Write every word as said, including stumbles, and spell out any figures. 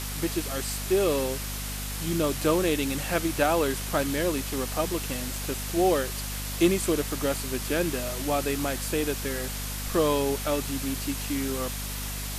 bitches are still, you know, donating in heavy dollars primarily to Republicans to thwart any sort of progressive agenda, while they might say that they're pro-L G B T Q or